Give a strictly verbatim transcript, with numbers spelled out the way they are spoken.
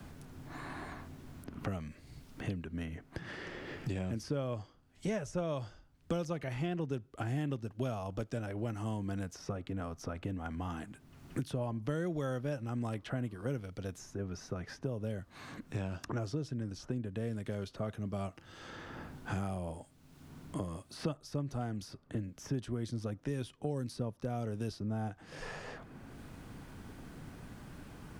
from him to me. Yeah. And so, yeah, so, but it's like I handled it, I handled it well, but then I went home and it's like, you know, it's like in my mind. And so I'm very aware of it and I'm like trying to get rid of it, but it's, it was like still there. Yeah. And I was listening to this thing today and the guy was talking about how uh, so, sometimes in situations like this or in self-doubt or this and that,